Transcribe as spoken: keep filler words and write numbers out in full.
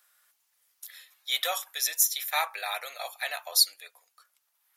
Jedoch besitzt die Farbladung auch eine Außenwirkung.